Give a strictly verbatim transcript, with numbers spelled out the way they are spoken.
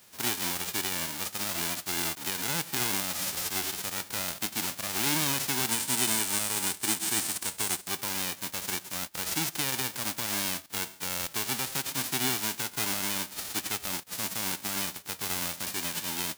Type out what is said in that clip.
прежнему разберем, восстанавливаем свою географию. У нас свыше сорока пяти направлений на сегодняшний день международных, тридцать шесть из которых выполняют непосредственно российские авиакомпании. Это тоже достаточно серьезный такой момент с учетом санкционных моментов, которые у нас на сегодняшний день